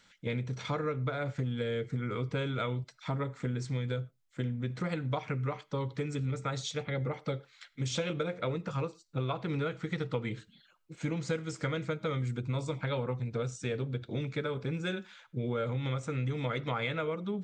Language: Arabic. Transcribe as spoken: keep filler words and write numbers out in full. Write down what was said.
يعني تتحرك بقى في ال في الاوتيل، او تتحرك في اللي اسمه ايه ده، في ال... بتروح البحر براحتك، تنزل مثلا عايز تشتري حاجه براحتك، مش شاغل بالك، او انت خلاص طلعت من دماغك فكره الطبيخ. في روم سيرفيس كمان، فانت مش بتنظم حاجه وراك، انت بس يا دوب بتقوم كده وتنزل، وهم مثلا ليهم مواعيد معينه برضو،